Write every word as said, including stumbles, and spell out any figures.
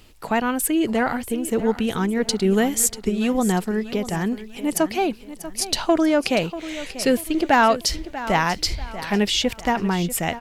Quite honestly, there are things that will be on your to-do list that you will never get done, and it's okay. It's totally okay. So think about that, kind of shift that mindset.